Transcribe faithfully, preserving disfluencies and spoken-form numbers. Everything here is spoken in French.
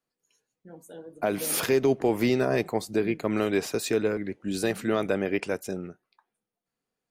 Alfredo Povina est considéré comme l'un des sociologues les plus influents d'Amérique latine.